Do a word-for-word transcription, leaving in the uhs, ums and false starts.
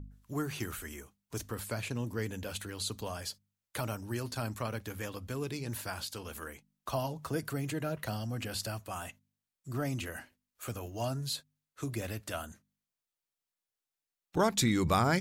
We're here for you with professional-grade industrial supplies. Count on real-time product availability and fast delivery. Call, click Grainger dot com, or just stop by. Grainger, for the ones who get it done. Brought to you by